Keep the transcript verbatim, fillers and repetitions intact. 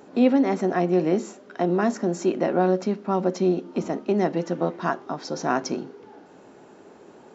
Even as an idealist, I must concede that relative poverty is an inevitable part of society.